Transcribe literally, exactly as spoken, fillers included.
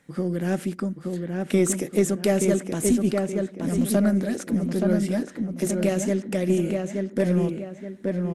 geográfico, geográfico, que es que eso que hace al Pacífico, digamos San Andrés, como te lo decía, es que hace al Caribe, pero no, pero no